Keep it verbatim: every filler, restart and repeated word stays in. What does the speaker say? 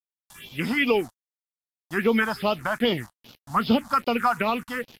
यही लोग ये जो मेरे साथ बैठे हैं मजहब का तड़का डाल के